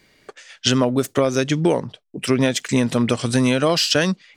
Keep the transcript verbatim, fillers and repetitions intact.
że mogły wprowadzać w błąd, utrudniać klientom dochodzenie roszczeń